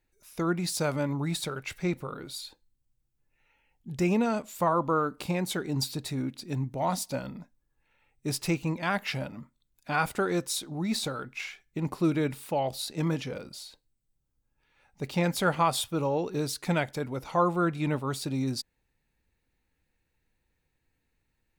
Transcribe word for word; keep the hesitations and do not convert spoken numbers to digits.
thirty-seven research papers. Dana-Farber Cancer Institute in Boston is taking action after its research included false images. The cancer hospital is connected with Harvard University's